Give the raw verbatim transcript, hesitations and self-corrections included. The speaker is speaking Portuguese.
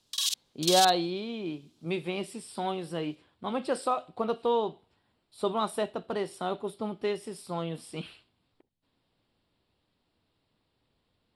E aí me vem esses sonhos aí. Normalmente é só quando eu tô sob uma certa pressão, eu costumo ter esses sonhos, sim.